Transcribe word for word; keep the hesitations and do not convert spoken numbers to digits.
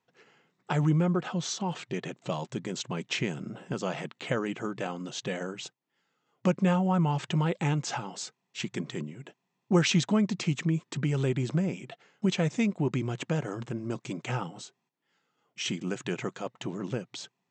I remembered how soft it had felt against my chin as I had carried her down the stairs. "But now I'm off to my aunt's house," she continued, "where she's going to teach me to be a lady's maid, which I think will be much better than milking cows." She lifted her cup to her lips.